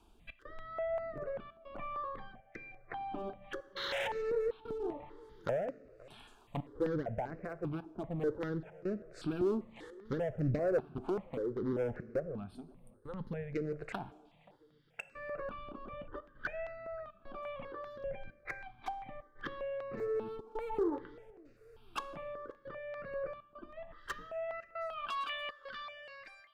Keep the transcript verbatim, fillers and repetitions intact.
Alright? I'll play that back half of this a couple more times here, slowly. Then I'll combine it with the first phrase that we learned from the other lesson. Then I'll play it again with the track.